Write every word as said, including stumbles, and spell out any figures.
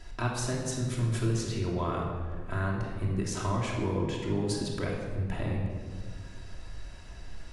I've sensed him from Felicity a while, and in this harsh world draws his breath in pain.